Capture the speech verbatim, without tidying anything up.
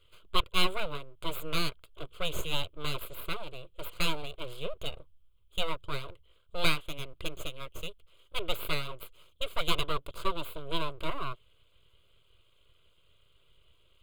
But everyone does not appreciate my society as highly as you do, he replied, laughing and pinching her cheek. And besides, you forget about the colourful little girl